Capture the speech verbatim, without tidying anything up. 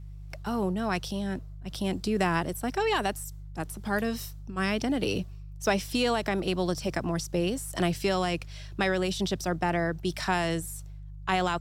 oh no, I can't, I can't do that. It's like, oh yeah, that's, that's a part of my identity. So I feel like I'm able to take up more space, and I feel like my relationships are better because I allow